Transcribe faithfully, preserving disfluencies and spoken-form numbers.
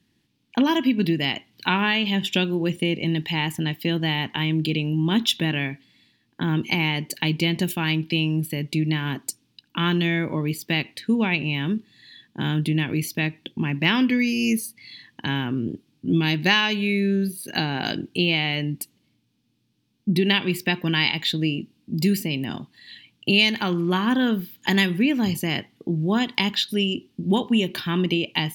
A lot of people do that. I have struggled with it in the past, and I feel that I am getting much better um, at identifying things that do not honor or respect who I am, um, do not respect my boundaries, um, my values, uh, and do not respect when I actually do say no. And a lot of, and I realize that what actually, what we accommodate as